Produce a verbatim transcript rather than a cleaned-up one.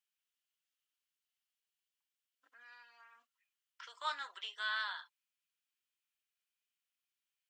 음, 그거는 우리가